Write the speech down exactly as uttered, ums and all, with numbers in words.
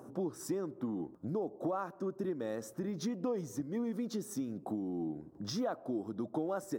por cento no quarto trimestre de dois mil e vinte e cinco. De acordo com a